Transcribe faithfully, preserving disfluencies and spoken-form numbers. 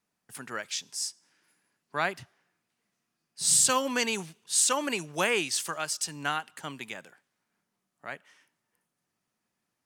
different directions, right? So many, so many ways for us to not come together, right?